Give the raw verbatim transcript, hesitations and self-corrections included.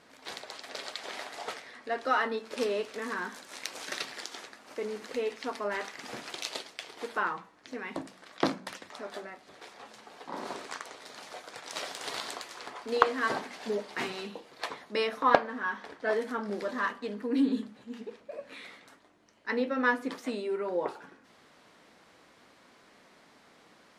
แล้วก็อันนี้เค้กนะคะเป็นเค้กช็อกโกแลตหรือเปล่าใช่ไหมช็อกโกแลตนี่นะคะหมูไอเบคอนนะคะเราจะทำหมูกระทะกินพรุ่งนี้ อันนี้ประมาณสิบสี่ยูโรอ่ะ